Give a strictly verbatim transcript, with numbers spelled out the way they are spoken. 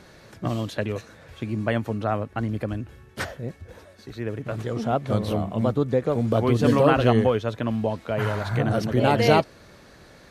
No, no, en sèrio. O sigui, em vaig enfonsar anímicament. Sí? Sí, sí, de veritat. Ja ho sap, doncs el batut de que... Un batut Avui sembla un argamboi, saps que no em boc gaire a l'esquena. Espinacs up.